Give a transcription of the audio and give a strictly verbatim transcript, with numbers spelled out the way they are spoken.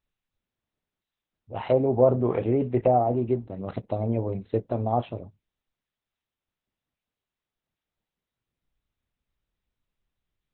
ده حلو برضو، الريت بتاعه عالي جدا، واخد تمانية فاصلة ستة من عشرة.